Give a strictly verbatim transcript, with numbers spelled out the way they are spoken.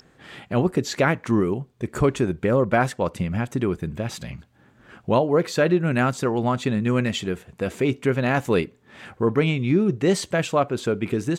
And what could Scott Drew, the coach of the Baylor basketball team, have to do with investing? Well, we're excited to announce that we're launching a new initiative, The Faith-Driven Athlete. We're bringing you this special episode because this